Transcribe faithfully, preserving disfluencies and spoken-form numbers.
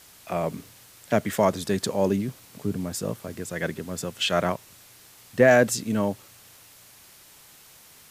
Um, happy Father's Day to all of you, including myself. I guess I got to give myself a shout out. Dads, you know,